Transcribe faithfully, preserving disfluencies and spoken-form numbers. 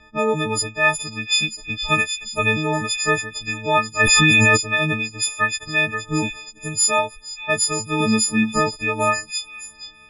No one was a bastard that cheats to be punished, but an enormous treasure to be won by seizing as an enemy this French commander who, himself, had so villainously broke the alliance.